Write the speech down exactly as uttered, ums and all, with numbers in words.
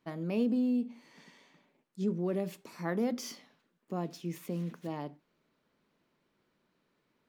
And maybe you would have parted, but you think that